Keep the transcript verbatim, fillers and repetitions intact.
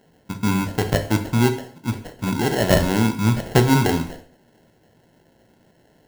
Dieses Ereignis ist die Erderwärmung nicht verhindern.